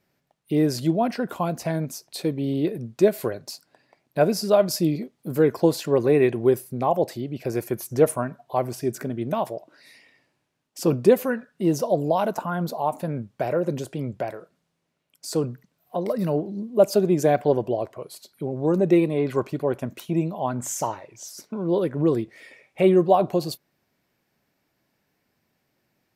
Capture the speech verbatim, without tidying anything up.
is you want your content to be different. Now this is obviously very closely related with novelty, because if it's different, obviously it's going to be novel. So different is a lot of times often better than just being better. So, you know, let's look at the example of a blog post. We're in the day and age where people are competing on size. Like really, hey, your blog post is